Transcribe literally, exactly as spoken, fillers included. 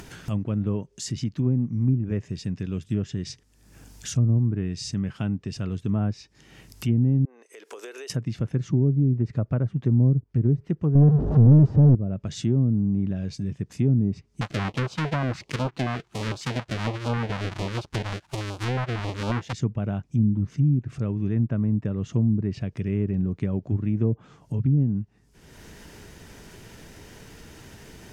Aun cuando se sitúen mil veces entre los dioses, son hombres semejantes a los demás, tienen el poder de satisfacer su odio y de escapar a su temor, pero este poder no les salva la pasión ni las decepciones, y aunque ha sido escrito o ha sido poniendo eso para inducir fraudulentamente a los hombres a creer en lo que ha ocurrido, o bien